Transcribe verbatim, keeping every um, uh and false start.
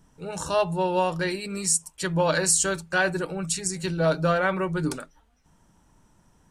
اون خواب واقعی نیست که باعث شد قدر اون چیزی که دارم رو بدونم.